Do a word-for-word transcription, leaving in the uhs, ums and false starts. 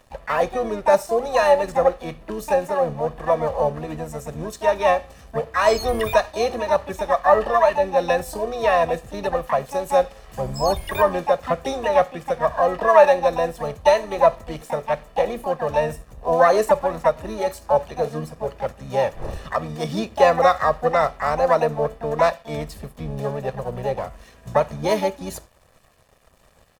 I Q मिलता है Sony I M X double eight to sensor और Motorola में OmniVision सेंसर यूज किया गया है। वहीं I Q मिलता है एट मेगापिक्सल का ultra wide angle lens Sony I M X three five five sensor. वहीं Motorola मिलता है थर्टीन मेगापिक्सल का अल्ट्रा वाइड एंगल लेंस, वहीं टेन मेगापिक्सल का telephoto lens O I S support के साथ three x optical zoom support करती है। अब यही कैमरा आपको ना आने वाले Motorola एज फिफ्टी Neo में देखने को मिलेगा, बट यह है कि इस